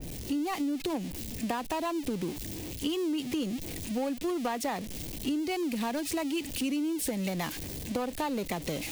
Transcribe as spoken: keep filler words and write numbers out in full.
ᱤᱧᱟᱜ ᱧᱩᱛᱩᱢ ᱫᱟᱛᱟᱨᱟᱢ ᱴᱩᱰᱩ᱾ ᱤᱧ ᱢᱤᱫ ᱫᱤᱱ ᱵᱳᱞᱯᱩᱨ ᱵᱟᱡᱟᱨ ᱤᱧᱨᱮᱱ ᱜᱷᱟᱨᱚᱸᱡᱽ ᱞᱟᱹᱜᱤᱫ ᱠᱤᱨᱤᱧᱤᱧ ᱥᱮᱱ ᱞᱮᱱᱟ ᱫᱚᱨᱠᱟᱨ ᱞᱮᱠᱟᱛᱮ᱾